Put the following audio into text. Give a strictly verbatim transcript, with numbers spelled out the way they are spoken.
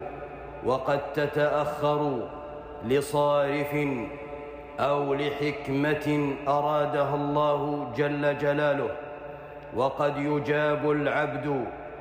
وقد تتأخر لصارف أو لحكمة أرادها الله جل جلاله، وقد يجاب العبد